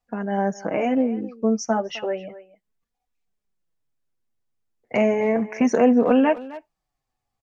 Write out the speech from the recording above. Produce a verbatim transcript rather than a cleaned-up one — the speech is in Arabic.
على سؤال يكون صعب شوية. آه في سؤال بيقولك